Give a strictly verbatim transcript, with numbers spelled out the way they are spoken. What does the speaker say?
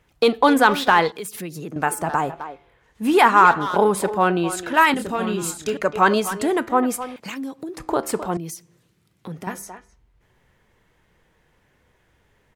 In unserem Stall ist für jeden was dabei. Wir haben große Ponys, kleine Ponys, dicke Ponys, dünne Ponys, lange und kurze Ponys. Und das